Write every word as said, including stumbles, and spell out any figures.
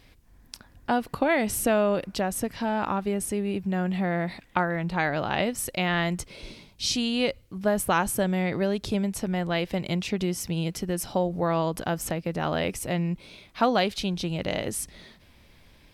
Of course. So Jessica, obviously we've known her our entire lives, and she, this last summer, it really came into my life and introduced me to this whole world of psychedelics and how life-changing it is.